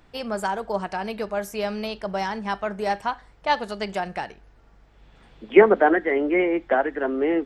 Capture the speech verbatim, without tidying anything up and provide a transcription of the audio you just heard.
मज़ारों को हटाने के ऊपर सीएम ने एक बयान यहाँ पर दिया था, क्या कुछ अधिक जानकारी? जी हाँ, बताना चाहेंगे। एक कार्यक्रम में